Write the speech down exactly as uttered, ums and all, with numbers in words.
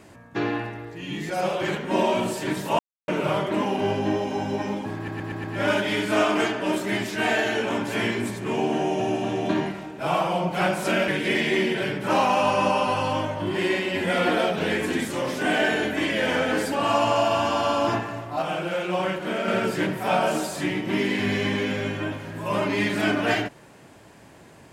Dieser Rhythmus ist voller Glut, ja, dieser Rhythmus geht schnell und ins Blut. Darum tanze jeden Tag, jeder dreht sich so schnell, wie er es mag. Alle Leute sind fasziniert von diesem Rhythmus.